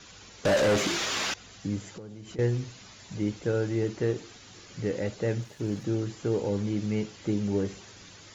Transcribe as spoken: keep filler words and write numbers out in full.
but as his condition deteriorated, the attempt to do so only made things worse.